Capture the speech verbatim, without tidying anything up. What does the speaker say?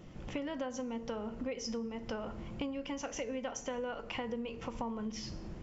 Failure doesn't matter, grades don't matter, and you can succeed without stellar academic performance.